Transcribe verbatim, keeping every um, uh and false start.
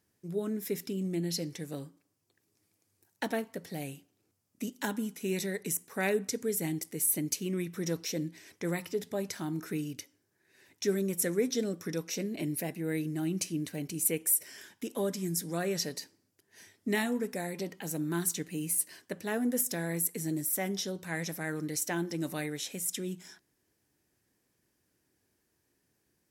one fifteen-minute interval. About the play. The Abbey Theatre is proud to present this centenary production directed by Tom Creed. During its original production in February nineteen twenty-six, the audience rioted. Now regarded as a masterpiece, The Plough and the Stars is an essential part of our understanding of Irish history